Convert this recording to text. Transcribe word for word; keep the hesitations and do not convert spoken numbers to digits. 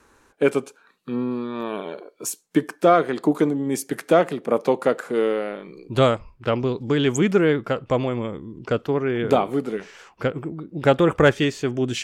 этот м- спектакль, кукольный спектакль про то, как... Э... Да, там был, были выдры, по-моему, которые... Да, выдры. У которых профессия в будущем